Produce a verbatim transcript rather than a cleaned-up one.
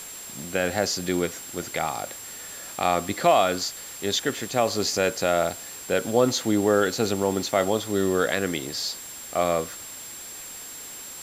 that has to do with, with God. Uh, because, you know, Scripture tells us that uh, that once we were, it says in Romans five, once we were enemies of